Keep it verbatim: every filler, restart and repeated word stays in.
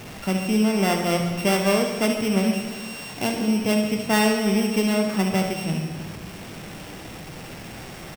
consumer level travel sentiments, and intensify regional competition.